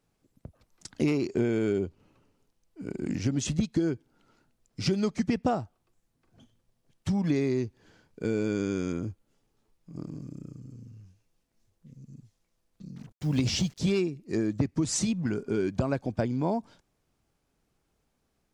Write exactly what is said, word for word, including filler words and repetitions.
Et euh, euh, je me suis dit que je n'occupais pas tous les euh, euh, tous les chiquiers euh, des possibles euh, dans l'accompagnement.